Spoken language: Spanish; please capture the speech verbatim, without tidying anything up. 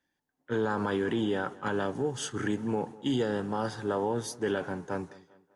La mayoría alabó su ritmo y además la voz de la cantante.